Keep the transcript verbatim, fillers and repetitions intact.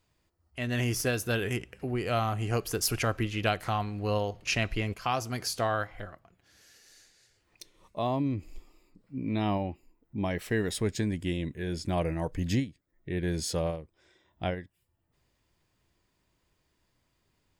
And then he says that he we uh, he hopes that Switch R P G dot com will champion Cosmic Star Heroine. Um, now my favorite Switch indie game is not an R P G. It is uh, I.